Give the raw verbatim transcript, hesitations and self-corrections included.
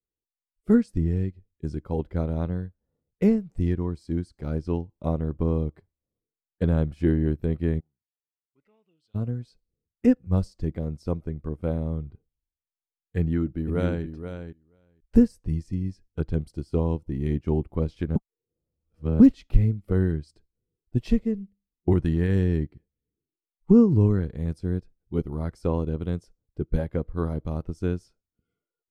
First the Egg is a Caldecott Honor and Theodore Seuss Geisel Honor book. And I'm sure you're thinking, with all those honors, it must take on something profound. And you would be and right. Would be right. This thesis attempts to solve the age-old question of which came first, the chicken or the egg? Will Laura answer it with rock-solid evidence to back up her hypothesis?